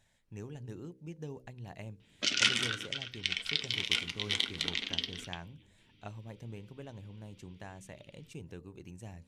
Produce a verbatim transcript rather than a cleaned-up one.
Nếu là nữ, biết đâu anh là em. Và bây giờ sẽ là tiểu mục rất quen thuộc của chúng tôi, tiểu mục Cà phê sáng. À, Hồng Hạnh thân mến, không biết là ngày hôm nay chúng ta sẽ chuyển tới quý vị thính giả